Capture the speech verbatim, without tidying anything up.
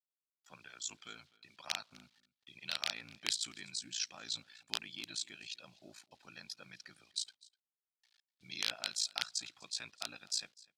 Von der Suppe, dem Braten, den Innereien bis zu den Süßspeisen wurde jedes Gericht am Hof opulent damit gewürzt. Mehr als achtzig Prozent aller Rezepte